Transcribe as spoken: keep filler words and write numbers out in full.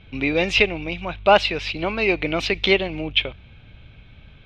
convivencia en un mismo espacio, sino medio que no se quieren mucho.